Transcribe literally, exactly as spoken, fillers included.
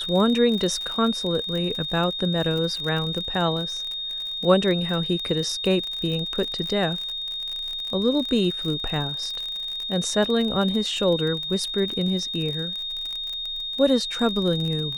wandering disconsolately about the meadows round the palace, wondering how he could escape being put to death, a little bee flew past, and settling on his shoulder whispered in his ear, "What is troubling you,